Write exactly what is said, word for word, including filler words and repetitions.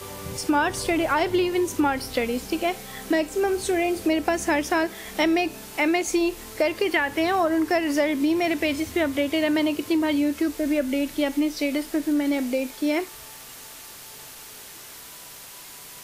Smart study, I believe in smart studies, ठीक है। Maximum students मेरे पास हर साल M A M S C करके जाते हैं और उनका रिज़ल्ट भी मेरे पेजेस पे अपडेटेड है। मैंने कितनी बार यूट्यूब पे भी अपडेट किया, अपने स्टेटस पे भी मैंने अपडेट किया है।